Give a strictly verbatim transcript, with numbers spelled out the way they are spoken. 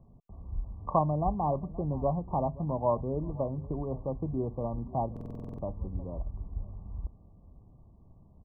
کاملا مربوط به نگاه طرف مقابل و اینکه او احساس بی‌احترامی کرده بستگی دارد.